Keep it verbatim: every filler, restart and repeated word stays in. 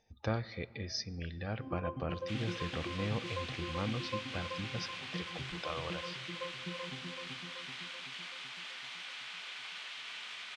El puntaje es similar para partidas de torneo entre humanos y partidas entre computadoras.